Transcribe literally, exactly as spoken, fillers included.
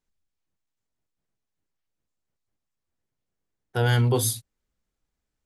تمام، بص.